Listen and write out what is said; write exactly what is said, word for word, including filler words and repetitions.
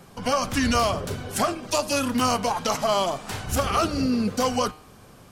باتنا فانتظر ما بعدها فأنت و